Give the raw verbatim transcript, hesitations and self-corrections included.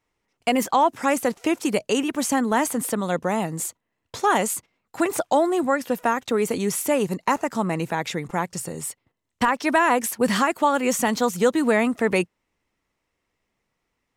And is all priced at fifty to eighty percent less than similar brands. Plus, Quince only works with factories that use safe and ethical manufacturing practices. Pack your bags with high-quality essentials you'll be wearing for vacation.